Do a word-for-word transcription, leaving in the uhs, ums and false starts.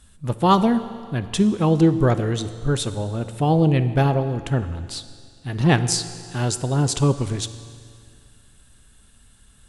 The father and two elder brothers of Percival had fallen in battle or tournaments, and hence, as the last hope of his